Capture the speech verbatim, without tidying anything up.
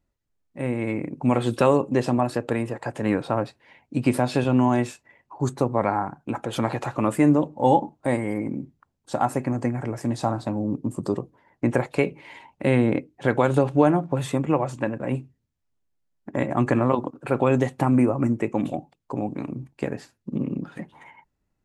eh, como resultado de esas malas experiencias que has tenido, ¿sabes? Y quizás eso no es justo para las personas que estás conociendo o, eh, o sea, hace que no tengas relaciones sanas en un, un futuro. Mientras que eh, recuerdos buenos, pues siempre lo vas a tener ahí, eh, aunque no lo recuerdes tan vivamente como, como quieres. Mm, No sé.